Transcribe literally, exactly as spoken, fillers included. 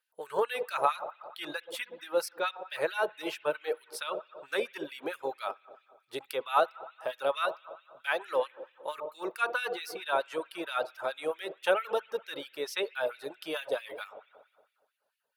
उन्होंने कहा कि लच्छित दिवस का पहला देश भर में उत्सव नई दिल्ली में होगा, जिनके बाद हैदराबाद, बैंगलोर और कोलकाता जैसी राज्यों की राजधानियों में चरणबद्ध तरीके से आयोजन किया जाएगा।